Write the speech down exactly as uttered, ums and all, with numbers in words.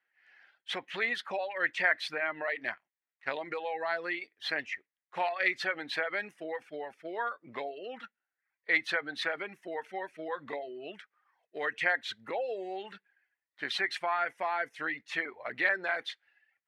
So please call or text them right now. Tell them Bill O'Reilly sent you. Call eight seven seven, four four four, GOLD, eight seven seven, four four four, GOLD, or text GOLD to six five five three two. Again, that's